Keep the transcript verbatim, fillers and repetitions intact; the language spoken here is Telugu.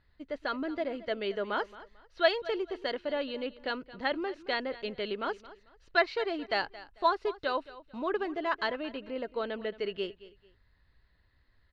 సంబంధరహిత మేధోమాస్, స్వయంచలిత సరఫరా unit come thermal scanner ఇంటెలిమాస్ట్, స్పర్శరహిత faucet టౌఫ్ మూడు వందల అరవై డిగ్రీల కోణంలో తిరిగే